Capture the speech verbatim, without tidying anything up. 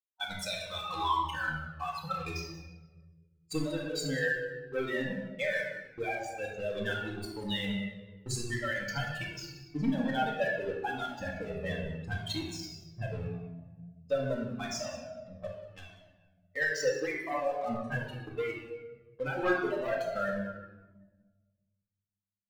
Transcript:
I'm excited about the long-term possibilities. So another listener wrote in, Eric, who asked that uh, we not do his full name. This is regarding timesheets. Because, you know, we're not exactly, I'm not exactly a fan of timesheets, having done them myself. Eric said, great follow-up on the timesheet debate. When I worked at a large firm,